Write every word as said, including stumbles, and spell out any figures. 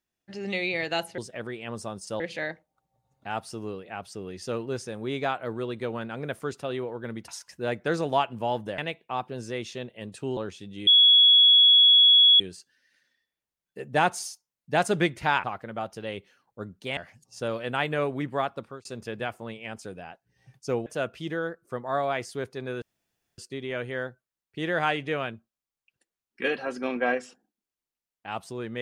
to the new year. That's for every Amazon sale for sure. Absolutely, absolutely. So listen, we got a really good one. I'm going to first tell you what we're going to be like. There's a lot involved there. Organic optimization and tools should you use. That's that's a big task talking about today. Organic. So, and I know we brought the person to definitely answer that. So, uh, Peter from R O I Swift into the studio here. Peter, how you doing? Good. How's it going, guys? Absolutely.